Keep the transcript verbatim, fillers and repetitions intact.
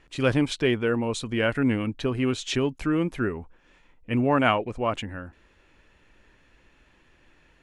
She let him stay there most of the afternoon till he was chilled through and through and worn out with watching her.